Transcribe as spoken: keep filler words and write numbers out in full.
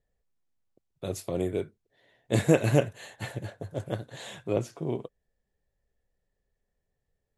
That's funny that that's cool.